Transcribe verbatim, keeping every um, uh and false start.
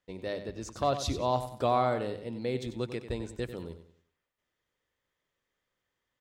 that, that just caught you off guard and, and made you look at things differently?